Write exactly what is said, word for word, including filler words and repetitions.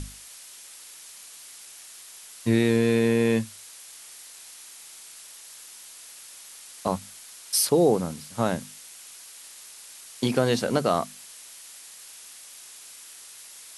へえ。あ、そうなんです。はい。いい感じでした。なんか、